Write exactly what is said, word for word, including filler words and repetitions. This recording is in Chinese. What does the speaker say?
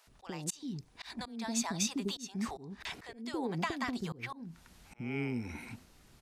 我来记，弄一张详细的地形图，可能对我们大大的有用。嗯。